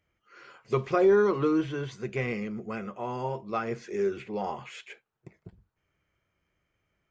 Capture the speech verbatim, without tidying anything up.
The player loses the game when all life is lost.